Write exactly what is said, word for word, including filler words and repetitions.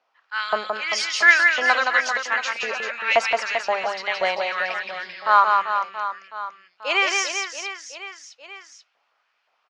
Um, it is true, in other parts of the country, especially in um, it is, it is, it is, it is,